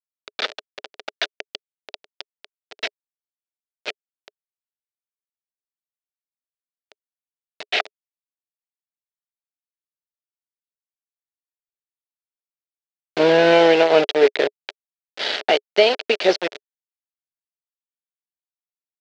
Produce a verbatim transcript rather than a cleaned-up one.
No, we're not one too weak. I think because we